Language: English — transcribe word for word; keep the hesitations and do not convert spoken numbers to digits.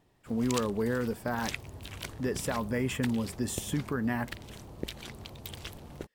when we were aware of the fact that salvation was this supernatural